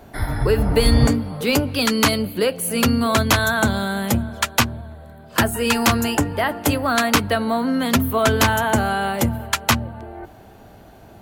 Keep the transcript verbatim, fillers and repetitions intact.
We've been drinking and flexing all night. I see you want me, that you want it, a moment for life.